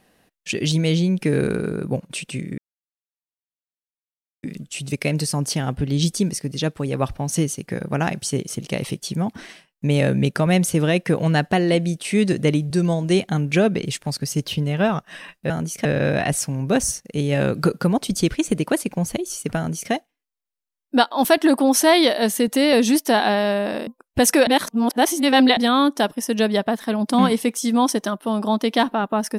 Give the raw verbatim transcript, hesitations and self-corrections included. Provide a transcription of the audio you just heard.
J'imagine que bon, tu, tu, tu devais quand même te sentir un peu légitime, parce que déjà, pour y avoir pensé, c'est que voilà, et puis c'est, c'est le cas effectivement. Mais, euh, mais quand même, c'est vrai qu'on n'a pas l'habitude d'aller demander un job, et je pense que c'est une erreur, euh, indiscret euh, à son boss. Et euh, g- comment tu t'y es pris ? C'était quoi ces conseils, si c'est pas indiscret ? Bah, en fait, le conseil, c'était juste euh, parce que bon, là, si tu vas me bien, t'as pris ce job il y a pas très longtemps. Mmh. Effectivement, c'était un peu un grand écart par rapport à ce que